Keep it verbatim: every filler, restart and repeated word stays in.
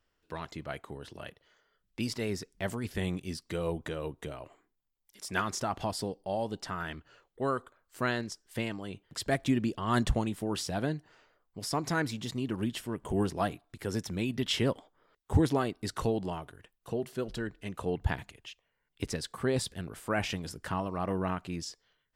Brought to you by Coors Light. These days, everything is go, go, go. It's nonstop hustle all the time. Work, friends, family, expect you to be on twenty-four seven? Well, sometimes you just need to reach for a Coors Light because it's made to chill. Coors Light is cold lagered, cold filtered, and cold packaged. It's as crisp and refreshing as the Colorado Rockies.